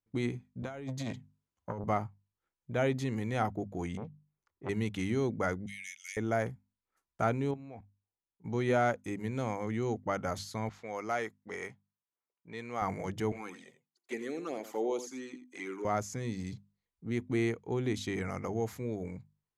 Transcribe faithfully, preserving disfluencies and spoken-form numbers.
pé dáríjì ọba, dáríjì mí ní àkókò yìí, èmi kì yóò gbàgbé rẹ̀ láéláé. Ta ni ó mọ̀ bóyá èmi náà yóò padà san fún ọ láìpẹ́ nínú àwọn ọjọ́ wọ̀nyí. Kìnìún náà fọwọ́ sí èrò asín yìí wípé ó lè ṣe ìrànlọ́wọ́ fún òun.